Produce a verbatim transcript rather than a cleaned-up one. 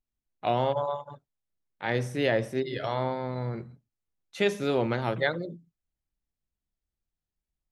哦，I see I see，哦，确实我们好像